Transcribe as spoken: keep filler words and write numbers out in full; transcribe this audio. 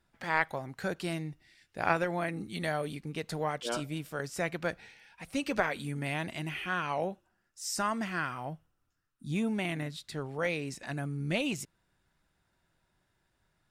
pack while I'm cooking. The other one, you know, you can get to watch yeah. T V for a second. But I think about you, man, and how somehow you managed to raise an amazing